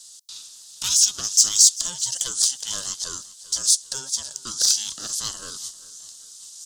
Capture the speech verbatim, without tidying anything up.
Beth yw mantais bod yr ewch i parhau dros bod yr ewch i arferol?